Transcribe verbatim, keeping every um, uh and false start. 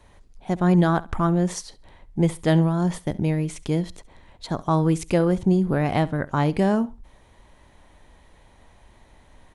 Have I not promised Miss Dunross that Mary's gift shall always go with me wherever I go?